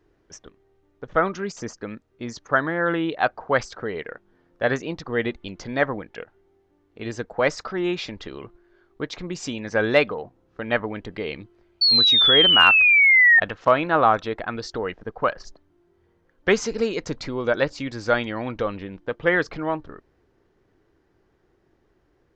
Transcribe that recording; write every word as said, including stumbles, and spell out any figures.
system. The Foundry system is primarily a quest creator that is integrated into Neverwinter. It is a quest creation tool which can be seen as a Lego for Neverwinter game, in which you create a map and define a logic and the story for the quest. Basically, it's a tool that lets you design your own dungeons that players can run through.